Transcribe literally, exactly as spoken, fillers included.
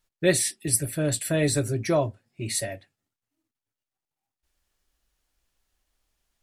"This is the first phase of the job," he said.